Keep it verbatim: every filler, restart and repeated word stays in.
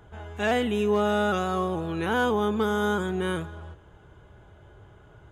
aliwaona wa maana.